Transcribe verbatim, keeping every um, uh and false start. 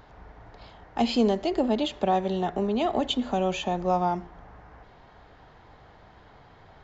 афина ты говоришь правильно у меня очень хорошая глава